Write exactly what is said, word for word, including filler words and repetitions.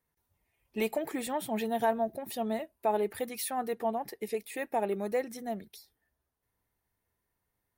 Les conclusions sont généralement confirmées par les prédictions indépendantes effectuées par les modèles dynamiques.